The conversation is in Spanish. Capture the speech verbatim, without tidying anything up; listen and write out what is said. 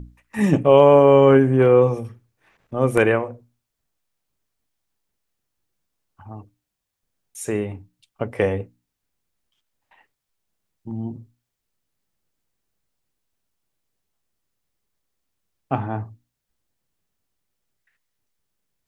¡Ay, Dios! No, sería... Ajá. Sí, ok. Mm, Ajá.